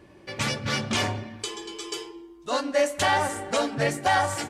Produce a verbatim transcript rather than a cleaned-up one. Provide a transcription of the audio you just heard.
¿Dónde estás? ¿Dónde estás?